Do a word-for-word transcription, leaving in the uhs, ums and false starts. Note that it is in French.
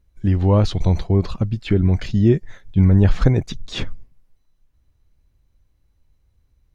Les voix sont entre autres habituellement criées d'une manière frénétique.